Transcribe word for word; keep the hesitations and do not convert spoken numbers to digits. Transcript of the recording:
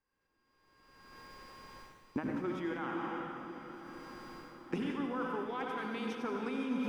That includes you and I. The Hebrew word for watchman means to lean